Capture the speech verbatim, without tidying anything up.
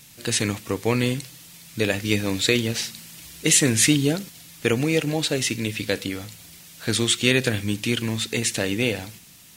que se nos propone de las diez doncellas es sencilla, pero muy hermosa y significativa. Jesús quiere transmitirnos esta idea